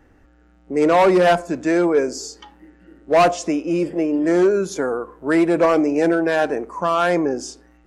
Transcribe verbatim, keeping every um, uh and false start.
I mean, all you have to do is watch the evening news or read it on the internet, and crime is